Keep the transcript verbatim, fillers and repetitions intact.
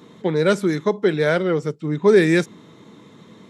poner a su hijo a pelear, o sea, tu hijo de diez